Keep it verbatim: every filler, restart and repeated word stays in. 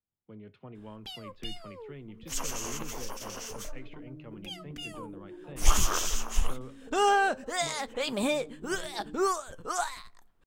when you're twenty-one, twenty-two, twenty-three, and you've just got a little bit of, of extra income and you think you're doing the right thing. So, I'm hit.